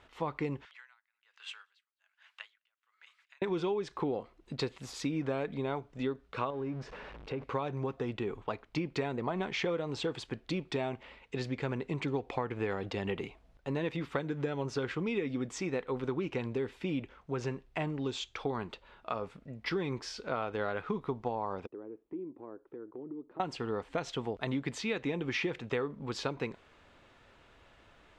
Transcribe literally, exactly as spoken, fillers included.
fucking, you're not going to get the service from them that you get from me. And it was always cool to see that, you know, your colleagues take pride in what they do. Like, deep down, they might not show it on the surface, but deep down, it has become an integral part of their identity. And then if you friended them on social media, you would see that over the weekend, their feed was an endless torrent of drinks. Uh, they're at a hookah bar, they're at a theme park, they're going to a concert or a festival. And you could see at the end of a shift, there was something